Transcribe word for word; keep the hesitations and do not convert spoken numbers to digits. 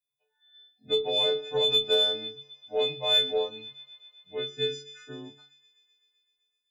The boys crowded them, one by one, with his troop.